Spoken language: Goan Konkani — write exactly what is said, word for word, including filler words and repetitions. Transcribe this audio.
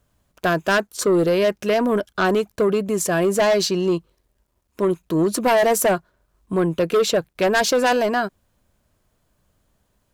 तांतांत सोयरे येतले म्हूण आनीक थोडीं दिसाळीं जाय आशिल्लीं, पूण तूंच भायर आसा म्हणटकीर शक्य नाशें जालें ना.